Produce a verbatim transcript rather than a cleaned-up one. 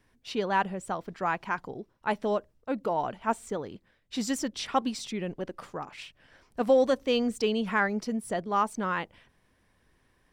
She allowed herself a dry cackle. I thought, oh God, how silly. She's just a chubby student with a crush. Of all the things Deanie Harrington said last night,